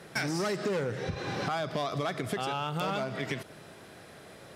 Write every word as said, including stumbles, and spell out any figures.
Right there. I apologize, but I can fix it. Uh-huh. Hold on. You can